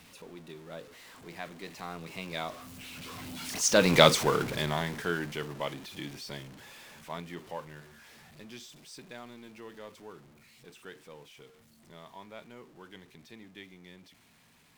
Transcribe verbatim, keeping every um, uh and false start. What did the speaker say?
That's what we do, right? We have a good time, we hang out, studying God's Word, and I encourage everybody to do the same. Find you a partner, and just sit down and enjoy God's Word. It's great fellowship. Uh, on that note, we're going to continue digging into